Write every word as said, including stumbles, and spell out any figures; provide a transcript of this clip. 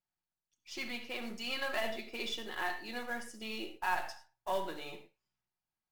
She became Dean of Education at University at Albany.